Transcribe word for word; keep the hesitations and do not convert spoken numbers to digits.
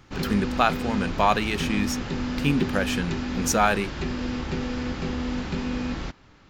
between the platform and body issues, teen depression, anxiety,